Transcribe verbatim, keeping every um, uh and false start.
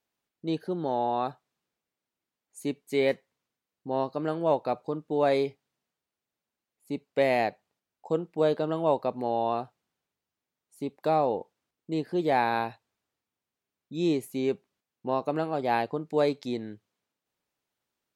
นี่คือหมอสิบเจ็ดหมอกำลังเว้ากับคนป่วยสิบแปดคนป่วยกำลังเว้ากับหมอสิบเก้านี่คือยายี่สิบหมอกำลังเอายาให้คนป่วยกิน